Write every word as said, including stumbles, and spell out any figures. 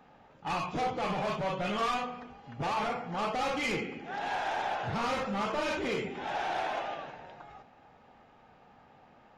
आप सबका बहुत बहुत धन्यवाद। भारत माता की, भारत माता की।